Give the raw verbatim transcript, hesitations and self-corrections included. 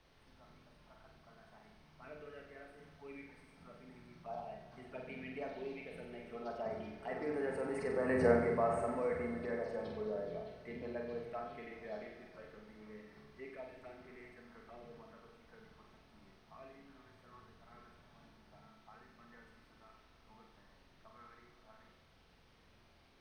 करना चाहिए। भारत दो हज़ार ग्यारह से कोई भी ट्रॉफी नहीं जीत पाया है, जिस पर टीम इंडिया कोई भी कसर नहीं छोड़ना चाहेगी। आईपीएल दो हज़ार चौबीस के पहले चरण के बाद संभव टीम इंडिया का चयन हो जाएगा। टीम में लगभग स्थान के लिए तैयारी तय कर दी है। एक आधे स्थान के लिए चंद्रकांत को माता पच्चीस करनी पड़ सकती है। हाल ही में रोहित शर्मा के खराब हार्दिक पांड्या की सजा भुगत है।